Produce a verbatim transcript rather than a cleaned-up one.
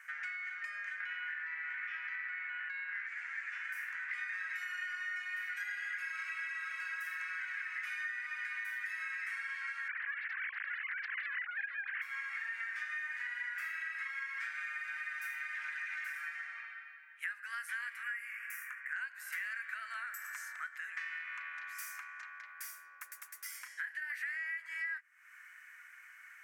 Я в глаза твои, как в зеркало, смотрюсь. Отражение